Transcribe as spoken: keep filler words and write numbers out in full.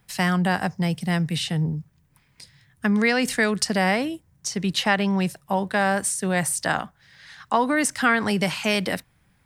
founder of Naked Ambition. I'm really thrilled today to be chatting with Olga Suester. Olga is currently the head of